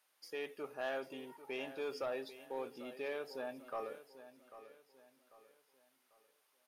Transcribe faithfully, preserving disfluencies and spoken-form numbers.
Said to have the painter's eyes for details and color.